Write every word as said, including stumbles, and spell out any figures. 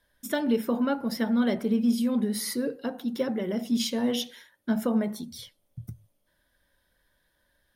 On distingue les formats concernant la télévision de ceux applicables à l'affichage informatique.